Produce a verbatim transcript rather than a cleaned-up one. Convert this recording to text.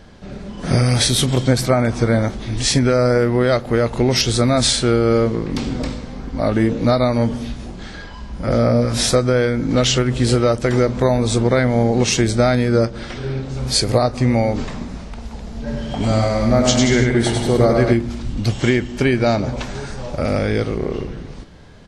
sa suprotne strane terena. Mislim da je ovo jako, jako loše za nas, ali naravno sada je naš veliki zadatak da probamo da zaboravimo loše izdanje i da se vratimo na način igre koji smo to radili do prije tri dana, jer